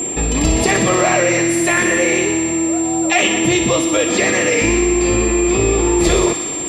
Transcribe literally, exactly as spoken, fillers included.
Temporary insanity, eight people's virginity.